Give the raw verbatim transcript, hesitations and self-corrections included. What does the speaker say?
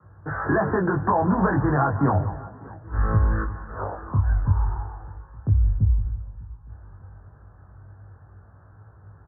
La chaîne de sport nouvelle génération.